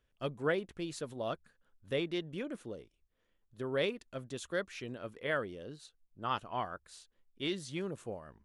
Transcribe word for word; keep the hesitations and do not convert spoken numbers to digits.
A great piece of luck, they did beautifully. The rate of description of areas, not arcs, is uniform.